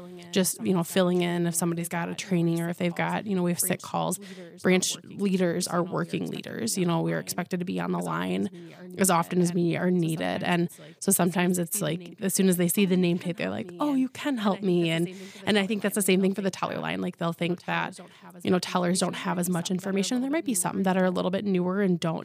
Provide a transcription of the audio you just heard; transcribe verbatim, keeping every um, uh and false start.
just, you know, filling in if somebody's got a training or if they've got, you know, we have sick calls. Branch leaders are working leaders. You know, we're expected to be on the line as often as we are needed. And so sometimes it's like, as soon as they see the name tag, they're like, oh, you can help me. And, and I think that's the same thing for the teller line. Like they'll think that, you know, tellers don't have as much information. There might be some that are a little bit newer and don't